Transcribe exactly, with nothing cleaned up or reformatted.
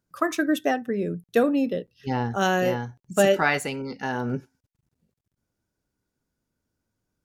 corn sugar is bad for you. Don't eat it. Yeah. Uh, yeah. But, surprising. Um,